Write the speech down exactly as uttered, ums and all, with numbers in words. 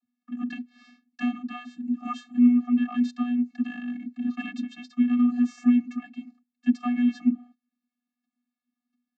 Og det også ham der Einstein, det der relativt instrument, noget hedder frame tracking. Det trækker ligesom